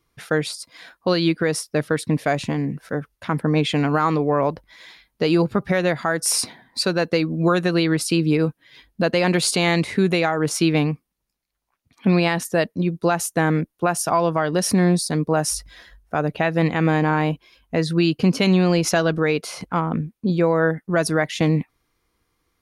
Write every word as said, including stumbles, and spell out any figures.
first Holy Eucharist, their first confession for confirmation around the world, that you will prepare their hearts so that they worthily receive you, that they understand who they are receiving. And we ask that you bless them, bless all of our listeners, and bless Father Kevin, Emma, and I as we continually celebrate um, your resurrection